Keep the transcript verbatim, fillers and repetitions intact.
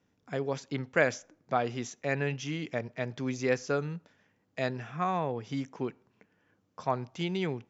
I was impressed by his energy and enthusiasm and how he could continue